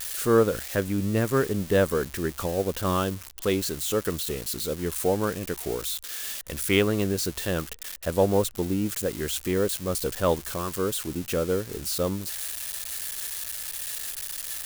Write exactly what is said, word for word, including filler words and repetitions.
Further, have you never endeavored to recall the time, place, and circumstances of your former intercourse, and failing in this attempt, have almost believed that your spirits must have held converse with each other in some